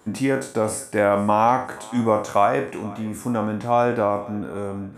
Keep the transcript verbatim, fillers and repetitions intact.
dass der Markt übertreibt und die Fundamentaldaten ähm,